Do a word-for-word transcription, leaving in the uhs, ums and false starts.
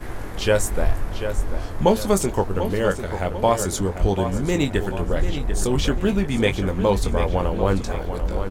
Just that. Just that. Most of us in corporate America have bosses who are pulled in many different directions, so we should really be making the most of our one-on-one time with them.